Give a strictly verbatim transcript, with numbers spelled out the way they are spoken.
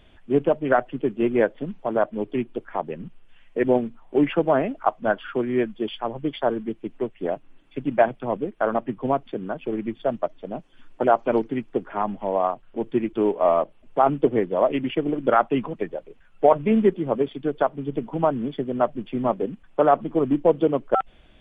যেহেতু আপনি রাত্রিতে জেগে আছেন, ফলে আপনি অতিরিক্ত খাবেন এবং ওই সময়ে আপনার শরীরের যে স্বাভাবিক শারীরবৃত্তিক প্রক্রিয়া সেটি ব্যাহত হবে, কারণ আপনি ঘুমাচ্ছেন না, শরীর বিশ্রাম পাচ্ছে না, ফলে আপনার অতিরিক্ত ঘাম হওয়া, অতিরিক্ত ক্লান্ত হয়ে যাওয়া, এই বিষয়গুলো কিন্তু রাতেই ঘটে যাবে। পরদিন যেটি হবে সেটি হচ্ছে আপনি যেটা ঘুমাননি সেজন্য আপনি ঝিমাবেন, ফলে আপনি কোনো বিপজ্জনক